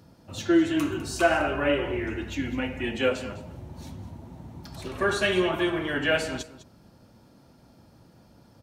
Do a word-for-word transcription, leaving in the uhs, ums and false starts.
Screws into the side of the rail here that you make the adjustment. So the first thing you want to do when you're adjusting